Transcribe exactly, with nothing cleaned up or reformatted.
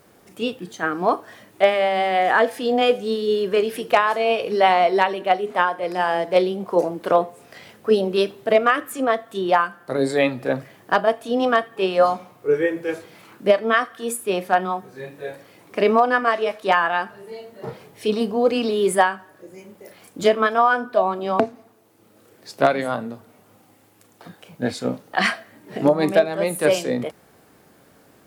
diciamo, eh, al fine di verificare la, la legalità della, dell'incontro. Quindi Premazzi Mattia. Presente. Abattini Matteo. Presente. Bernacchi Stefano. Presente. Cremona Maria Chiara. Presente. Filiguri Lisa. Presente. Germanò Antonio. Sta arrivando. Okay. Adesso momentaneamente assente.